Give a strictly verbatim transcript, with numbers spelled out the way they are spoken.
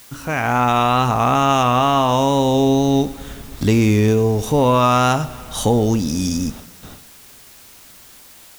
好，榴花后意。